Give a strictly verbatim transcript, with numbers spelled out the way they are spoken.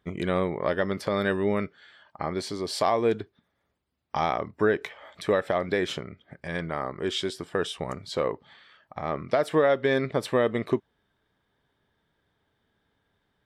You know, like I've been telling everyone, um, this is a solid uh, brick to our foundation, and um, it's just the first one. So um, that's where I've been. That's where I've been cooped.